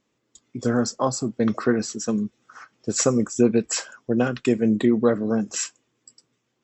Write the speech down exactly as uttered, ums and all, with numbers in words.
There has also been criticism that some exhibits were not given due reverence.